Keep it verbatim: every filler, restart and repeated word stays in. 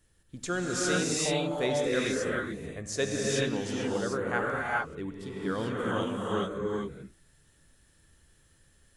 He turned the same calm face to everything, and said to the generals that whatever happened, they would keep their own throne broken.